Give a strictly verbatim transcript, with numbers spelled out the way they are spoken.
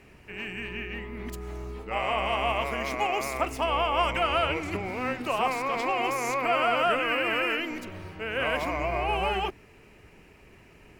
Ach, ich muss verzagen, dass der Schuss gelingt. Ich muss